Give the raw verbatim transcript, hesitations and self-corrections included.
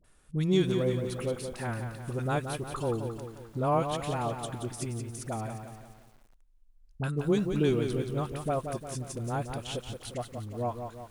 We knew the rain was close at hand, for the nights were cold, large clouds could be seen in the sky, and the wind blew as we had not felt it since the night our ship had struck on the rock,